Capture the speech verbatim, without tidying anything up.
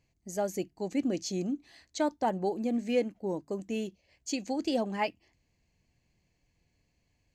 do dịch Covid mười chín cho toàn bộ nhân viên của công ty, chị Vũ Thị Hồng Hạnh